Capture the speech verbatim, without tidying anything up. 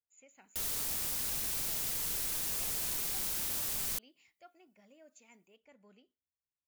से सांसें तो अपने गले और चैन देखकर बोली,